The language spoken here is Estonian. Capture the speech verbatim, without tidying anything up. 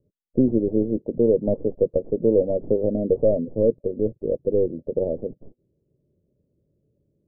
Füüsilise isiku tulud maksustatakse tulumaksuga nende saamise hetkel kehtivate reeglite kohaselt.